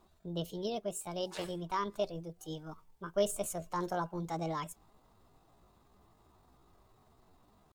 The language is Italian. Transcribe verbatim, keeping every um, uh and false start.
definire questa legge limitante è riduttivo, ma questa è soltanto la punta dell'iceberg.